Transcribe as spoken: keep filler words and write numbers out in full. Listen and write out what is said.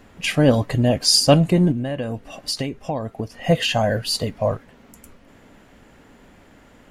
The trail connects Sunken Meadow State Park with Heckscher State Park.